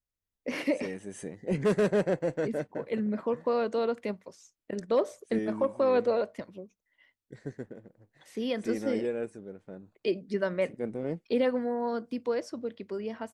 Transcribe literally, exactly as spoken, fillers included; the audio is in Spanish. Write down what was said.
Sí, sí, sí. Es ju- el mejor juego de todos los tiempos. El dos el Sí, mejor sí, juego de todos sí. los tiempos. Sí, Sí, no, yo entonces era súper fan. eh, yo Sí, también. cuéntame. Era como tipo eso, porque podías